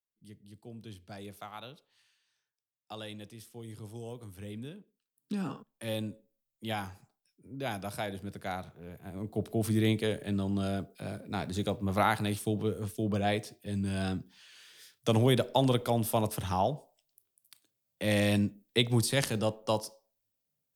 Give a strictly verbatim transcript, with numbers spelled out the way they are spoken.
je, je komt dus bij je vader. Alleen het is voor je gevoel ook een vreemde. Ja. En ja, ja dan ga je dus met elkaar uh, een kop koffie drinken. En dan, uh, uh, nou, dus ik had mijn vragen netjes voorbe- voorbereid. En uh, dan hoor je de andere kant van het verhaal. En ik moet zeggen dat dat